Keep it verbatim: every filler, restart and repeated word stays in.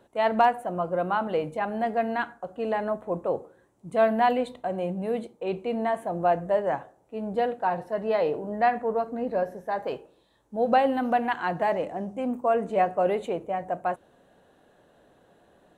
ત્યારબાદ સમગ્ર મામલે જામનગરના અકીલાનો ફોટો જર્નાલિસ્ટ અને ન્યૂઝ એટીનના સંવાદદાતા કિંજલ કારસરિયાએ ઊંડાણપૂર્વકની રસ સાથે મોબાઈલ નંબરના આધારે અંતિમ કોલ જ્યાં કર્યો છે ત્યાં તપાસ